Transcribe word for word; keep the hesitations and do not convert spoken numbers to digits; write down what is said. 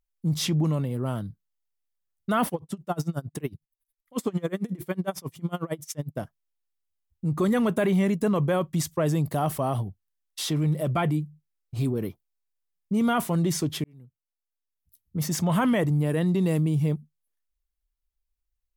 nchigbu nọ n'Iran. N'afọ two thousand three, o sonyere ndị Defenders of Human Rights Center, nke onye nwetara ihe nrite Nobel Peace Prize nke afọ ahụ, Shirin Ebadi, hiwere. N'ime afọ ndị sochirinụ, Missus Mohammed nyere ndị na-eme ihe